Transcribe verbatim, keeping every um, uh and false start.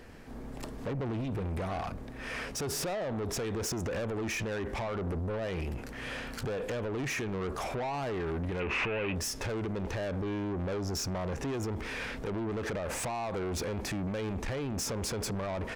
They believe in God. So some would say this is the evolutionary part of the brain, that evolution required, you know, Freud's totem and taboo, Moses' monotheism, that we would look at our fathers and to maintain some sense of morality,